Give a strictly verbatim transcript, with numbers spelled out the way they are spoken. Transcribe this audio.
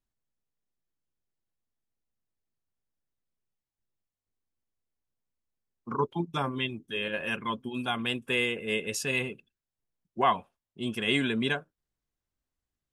Rotundamente, eh, rotundamente, eh, ese, wow, increíble, mira.